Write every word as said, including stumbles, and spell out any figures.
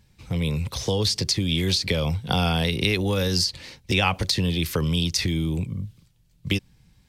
I mean, close to two years ago, uh, it was the opportunity for me to be